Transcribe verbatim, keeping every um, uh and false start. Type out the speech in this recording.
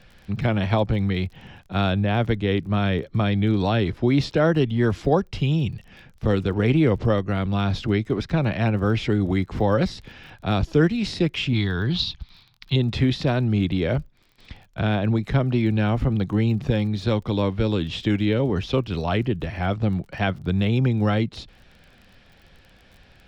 and kind of helping me uh, navigate my, my new life. We started year fourteen for the radio program last week. It was kind of anniversary week for us. Uh, thirty-six years in Tucson media. Uh, and we come to you now from the Green Things Zocalo Village studio. We're so delighted to have them have the naming rights